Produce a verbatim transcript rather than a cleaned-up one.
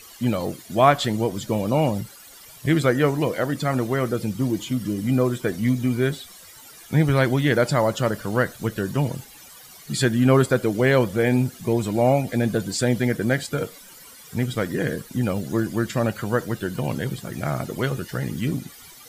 you know, watching what was going on. He was like, yo, look, every time the whale doesn't do what you do, you notice that you do this? And he was like, well, yeah, that's how I try to correct what they're doing. He said, do you notice that the whale then goes along and then does the same thing at the next step? And he was like, yeah, you know, we're we're trying to correct what they're doing. They was like, nah, the whales are training you.